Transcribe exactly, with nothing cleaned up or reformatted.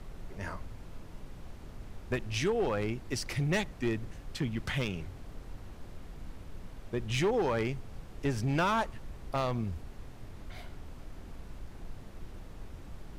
now. That joy is connected to your pain. That joy is not um,